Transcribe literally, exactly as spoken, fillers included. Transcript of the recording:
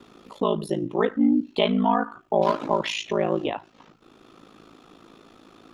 clubs in Britain, Denmark, or Australia.